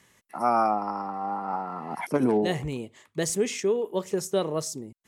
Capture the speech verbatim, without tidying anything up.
آه حلو. لا هنية بس وشو وقت الإصدار الرسمي